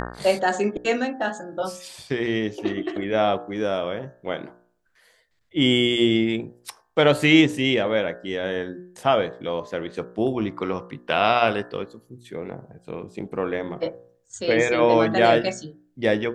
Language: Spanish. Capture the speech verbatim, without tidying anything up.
Te estás sintiendo en casa entonces. Sí, sí, cuidado, cuidado, ¿eh? Bueno, y, pero sí, sí, a ver, aquí, el- ¿sabes? Los servicios públicos, los hospitales, todo eso funciona, eso sin problema. Eh, Sí, sí, tengo Pero entendido ya, que sí. ya yo